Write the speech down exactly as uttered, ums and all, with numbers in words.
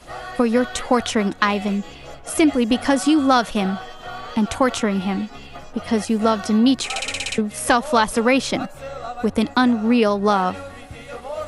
For you're torturing Ivan simply because you love him, and torturing him because you love Dmitri through self-laceration with an unreal love.